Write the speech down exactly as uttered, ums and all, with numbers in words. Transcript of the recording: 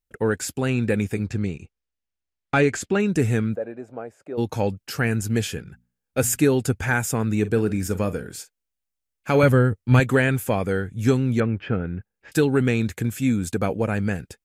or explained anything to me. I explained to him that it is my skill called transmission, a skill to pass on the abilities of others. However, my grandfather, Jung Young Chun, still remained confused about what I meant.